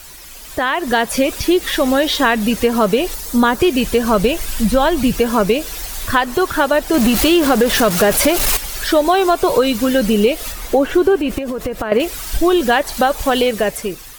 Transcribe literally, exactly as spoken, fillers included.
তার গাছে ঠিক সময়ে সার দিতে হবে, মাটি দিতে হবে, জল দিতে হবে, খাদ্য খাবার তো দিতেই হবে সব গাছে। সময় মতো ওইগুলো দিলে ওষুধও দিতে হতে পারে ফুল গাছ বা ফলের গাছে।